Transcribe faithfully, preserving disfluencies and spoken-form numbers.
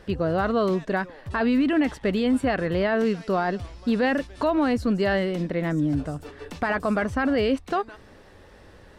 Pico Eduardo Dutra a vivir una experiencia de realidad virtual y ver cómo es un día de entrenamiento. Para conversar de esto,